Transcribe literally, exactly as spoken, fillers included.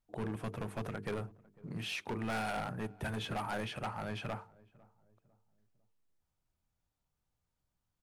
كل فترة وفترة كده، مش كلها نت هنشرح هنشرح هنشرح.